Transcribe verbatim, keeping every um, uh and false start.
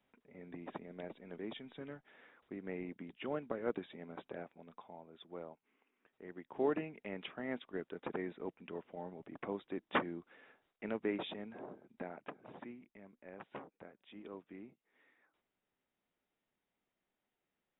in the C M S Innovation Center. We may be joined by other C M S staff on the call as well. A recording and transcript of today's Open Door Forum will be posted to innovation dot c m s dot gov.